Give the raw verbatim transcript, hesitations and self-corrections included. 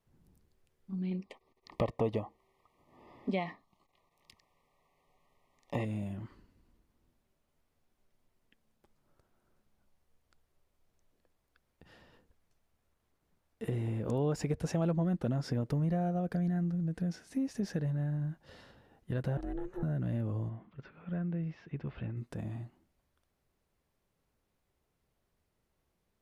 Momento. Parto yo. Ya. Eh... Eh, oh, sé que esto se llama los momentos, ¿no? Si tu mirada va caminando, sí, estoy serena. Y la tarde no es nada nuevo. Pero tu grande y, y tu frente.